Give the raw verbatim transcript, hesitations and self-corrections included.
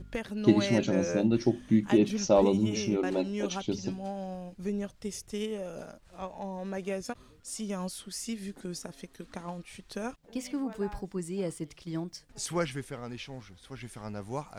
Père gelişim Noël euh, aşamasında da çok büyük bir a dû etki le sağladığını payer, va düşünüyorum le ben mieux açıkçası. rapidement venir tester euh, en en magasin s'il y a un souci, vu que ça fait que quarante-huit heures. Qu'est-ce que vous pouvez proposer à cette cliente? Soit je vais faire un échange, soit je vais faire un avoir.